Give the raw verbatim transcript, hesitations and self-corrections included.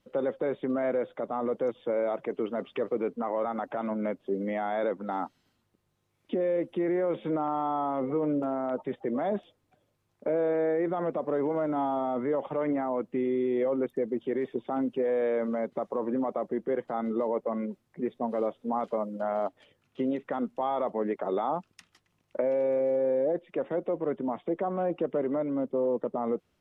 Τελευταίες ημέρες καταναλωτές αρκετούς να επισκέπτονται την αγορά, να κάνουν έτσι μια έρευνα και κυρίως να δουν τις τιμές. Ε, είδαμε τα προηγούμενα δύο χρόνια ότι όλες οι επιχειρήσεις, αν και με τα προβλήματα που υπήρχαν λόγω των κλειστών καταστημάτων, ε, κινήθηκαν πάρα πολύ καλά. Ε, έτσι και φέτος προετοιμαστήκαμε και περιμένουμε το καταναλωτή.